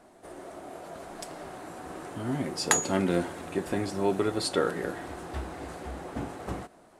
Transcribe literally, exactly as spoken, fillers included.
Alright, so time to give things a little bit of a stir here.